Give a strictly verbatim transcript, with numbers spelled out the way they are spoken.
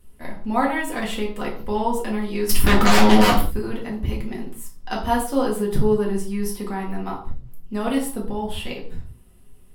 Mortars are shaped like bowls and are used for grinding up food and pigments. A pestle is the tool that is used to grind them up. Notice the bowl shape.